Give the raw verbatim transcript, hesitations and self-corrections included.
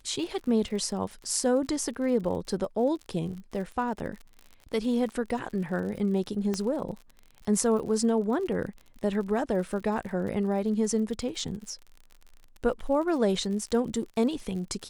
She had made herself so disagreeable to the old king, their father, that he had forgotten her in making his will, and so it was no wonder that her brother forgot her in writing his invitations. But poor relations don't do anything to